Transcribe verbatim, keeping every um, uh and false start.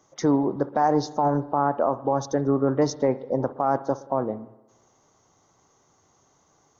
two. The parish formed part of Boston Rural District in the Parts of Holland.